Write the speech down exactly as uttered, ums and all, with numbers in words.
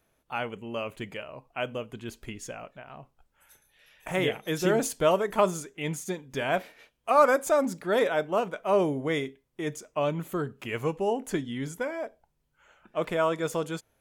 I would love to go. I'd love to just peace out now. Hey, yeah. is there a spell that causes instant death? Oh, that sounds great. I'd love that. Oh, wait. It's unforgivable to use that? Okay, I guess I'll just